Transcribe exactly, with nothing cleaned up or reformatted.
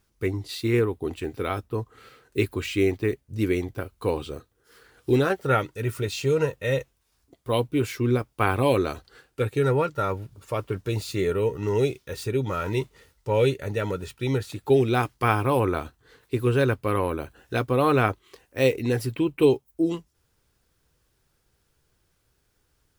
pensiero concentrato e cosciente diventa cosa? Un'altra riflessione è proprio sulla parola, perché una volta fatto il pensiero, noi esseri umani poi andiamo ad esprimersi con la parola. Che cos'è la parola? La parola è innanzitutto un